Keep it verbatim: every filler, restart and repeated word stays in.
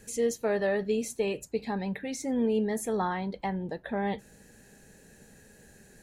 Further, these states become increasingly misaligned and the current